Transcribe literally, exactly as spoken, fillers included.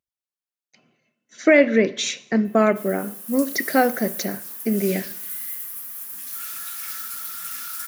Friedrich and Barbara moved to Calcutta, India.